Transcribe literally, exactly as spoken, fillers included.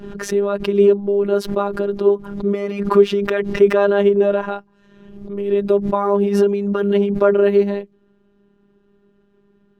सेवा के लिए बोनस पाकर तो मेरी खुशी का ठिकाना ही न रहा। मेरे तो पांव ही जमीन पर नहीं पड़ रहे हैं।